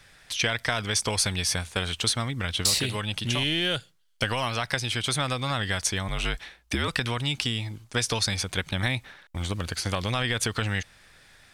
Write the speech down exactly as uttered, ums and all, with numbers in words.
čiarka dvestoosemdesiat. Teda, čo si mám vybrať? Že veľké si. dvorníky čo? Yeah. Tak volám zákazníčka, čo si mám dať do navigácie? Ono, že tie veľké dvorníky dvestoosemdesiat trepnem, hej? No, dobre, tak som dal do navigácie, ukáž mi